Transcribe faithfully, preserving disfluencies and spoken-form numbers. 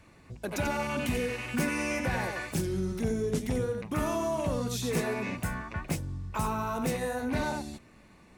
Don't give me that too good, good bullshit. I'm in a